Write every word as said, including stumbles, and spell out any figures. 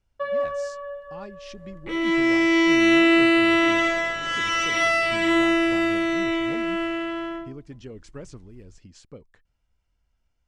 Yes, I should be willing to write another English woman. He looked at Joe expressively as he spoke.